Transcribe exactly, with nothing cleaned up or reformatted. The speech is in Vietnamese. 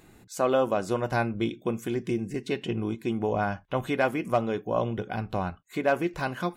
Saul và Jonathan bị quân Philippines giết chết trên núi Kinh Boa, trong khi David và người của ông được an toàn. Khi David than khóc